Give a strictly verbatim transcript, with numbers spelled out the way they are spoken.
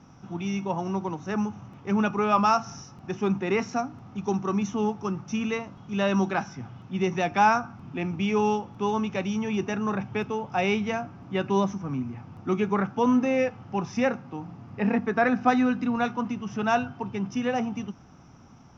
jurídicos aún no conocemos. Es una prueba más de su entereza y compromiso con Chile y la democracia. Y desde acá le envío todo mi cariño y eterno respeto a ella y a toda su familia. Lo que corresponde, por cierto, es respetar el fallo del Tribunal Constitucional, porque en Chile las instituciones